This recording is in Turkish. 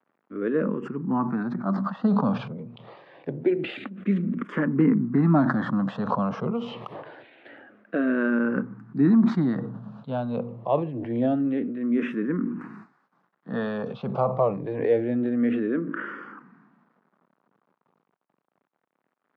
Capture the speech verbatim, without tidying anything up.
Böyle oturup muhabbet ettik. Aslında şey konuştuk. Bir, bir, bir, bir, benim arkadaşımla bir şey konuşuyoruz. Ee, dedim ki yani abi dünyanın dedim yaşı dedim. Ee, şey pardon dedim evrenin dedim yaşı dedim.